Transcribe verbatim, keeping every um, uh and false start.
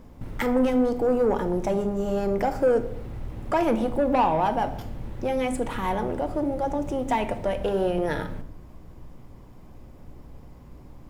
อ่ะมึงยังมีกูอยู่อ่ะมึงใจเย็นๆก็คือก็อย่างที่กูบอกว่าแบบยังไงสุดท้ายแล้วมันก็คือมึงก็ต้องจริงใจกับตัวเองอ่ะ